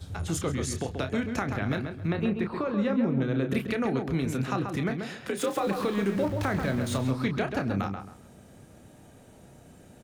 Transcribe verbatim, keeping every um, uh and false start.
så ska du ju spotta ut tandkrämen, men inte skölja munnen eller dricka något på minst en halvtimme. För i så fall sköljer du bort tandkrämen som skyddar tänderna.